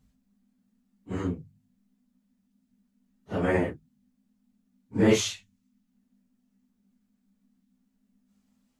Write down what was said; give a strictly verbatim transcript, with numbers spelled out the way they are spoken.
مم. تمام. ماشي.